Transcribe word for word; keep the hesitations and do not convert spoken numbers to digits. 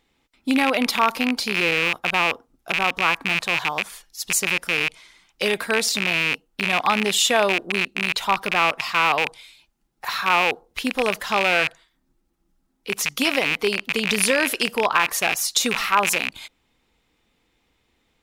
You know, in talking to you about about Black mental health specifically, it occurs to me, you know, on this show, we, we talk about how how people of color, it's given, they, they deserve equal access to housing.